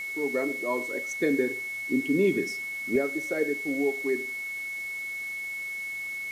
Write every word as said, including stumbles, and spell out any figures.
program is also extended into Nevis. We have decided to work with